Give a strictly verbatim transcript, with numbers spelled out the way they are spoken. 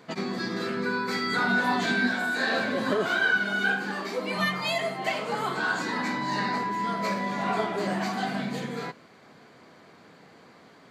Mówiłam, nie rób tego!